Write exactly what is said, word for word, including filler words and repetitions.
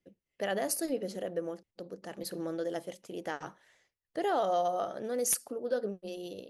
Per adesso mi piacerebbe molto buttarmi sul mondo della fertilità, però non escludo che mi,